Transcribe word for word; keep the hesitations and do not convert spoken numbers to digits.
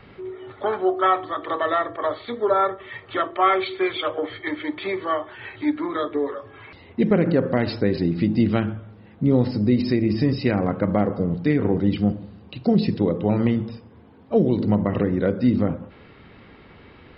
convocados a trabalhar para assegurar que a paz seja efetiva e duradoura. E para que a paz seja efetiva, Nhonse diz ser essencial acabar com o terrorismo, que constitui atualmente a última barreira ativa.